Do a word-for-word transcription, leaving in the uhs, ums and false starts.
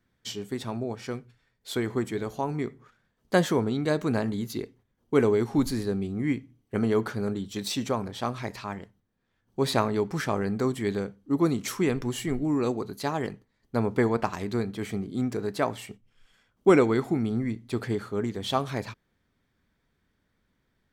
是非常陌生，所以会觉得荒谬。但是我们应该不难理解，为了维护自己的名誉，人们有可能理直气壮地伤害他人。我想有不少人都觉得，如果你出言不逊侮辱了我的家人，那么被我打一顿就是你应得的教训。为了维护名誉，就可以合理的伤害他。